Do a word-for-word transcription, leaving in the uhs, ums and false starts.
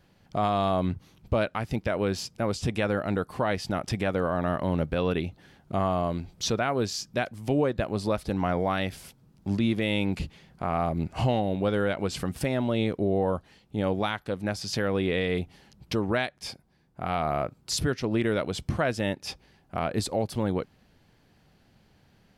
Um, but I think that was that was together under Christ, not together on our own ability. Um, so that was that void that was left in my life, leaving um, home, whether that was from family or, you know, lack of necessarily a direct uh, spiritual leader that was present, uh, is ultimately what